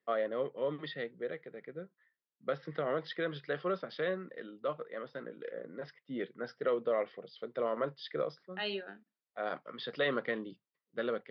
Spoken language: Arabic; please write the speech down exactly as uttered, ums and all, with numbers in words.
اه يعني هو هو مش هيجبرك كده كده، بس انت لو ما عملتش كده مش هتلاقي فرص عشان الضغط. يعني مثلا ال- الناس كتير، ناس كتير قوي بتدور على الفرص، فانت لو ما عملتش كده اصلا ايوه. آه، مش هتلاقي مكان ليك. ده اللي بتكلم